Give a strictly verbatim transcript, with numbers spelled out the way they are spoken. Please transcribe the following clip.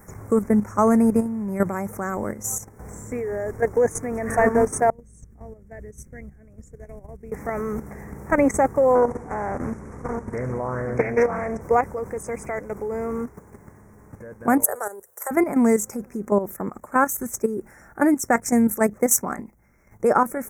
who have been pollinating nearby flowers. See the, the glistening inside those cells? All of that is spring honey, so that'll all be from honeysuckle, um, dandelions. dandelions, black locusts are starting to bloom. Once a month, Kevin and Liz take people from across the state on inspections like this one. They offer